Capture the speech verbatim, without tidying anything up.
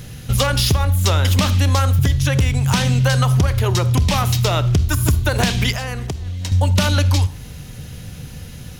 soll ein Schwanz sein. Ich mach dir mal ein Feature gegen einen, der noch wacker rappt, du Bastard. Das ist dein Happy End und alle guten